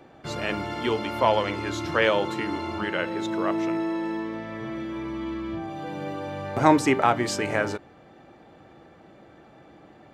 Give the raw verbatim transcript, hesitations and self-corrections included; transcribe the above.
and you'll be following his trail to root out his corruption. Helm's Deep obviously has